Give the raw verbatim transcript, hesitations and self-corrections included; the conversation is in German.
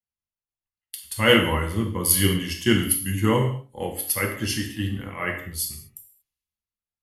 Teilweise basieren die Stierlitz-Bücher auf zeitgeschichtlichen Ereignissen.